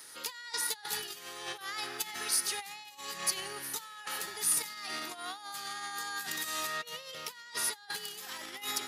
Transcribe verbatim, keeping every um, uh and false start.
'Cause of you, I never strayed too far from the sidewalk. Because of you, I learned to